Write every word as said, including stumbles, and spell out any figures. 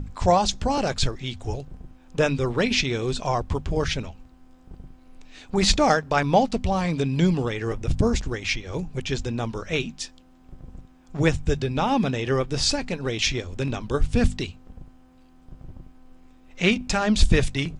cross products are equal, then the ratios are proportional. We start by multiplying the numerator of the first ratio, which is the number eight, with the denominator of the second ratio, the number fifty. eight times fifty